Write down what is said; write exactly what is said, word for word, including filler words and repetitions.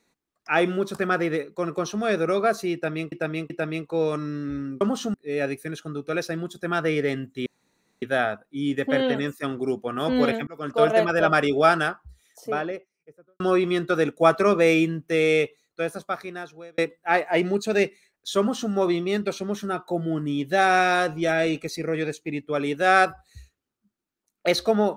hay mucho tema de, de, con el consumo de drogas y también, y también, y también con somos eh, adicciones conductuales, hay mucho tema de identidad y de pertenencia mm. a un grupo, ¿no? Mm, Por ejemplo, con todo correcto. el tema de la marihuana, sí. ¿vale? Está todo el movimiento del cuatro veinte, todas estas páginas web, hay, hay mucho de somos un movimiento, somos una comunidad y hay que si rollo de espiritualidad. Es como